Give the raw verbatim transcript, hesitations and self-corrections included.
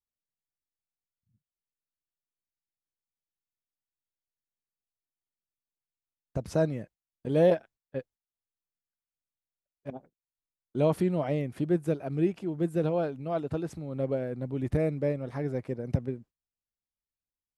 طب ثانيه، اللي هي اللي هو في نوعين، في بيتزا الامريكي وبيتزا اللي هو النوع الايطالي اسمه ناب... نابوليتان باين ولا حاجه زي كده. انت ب...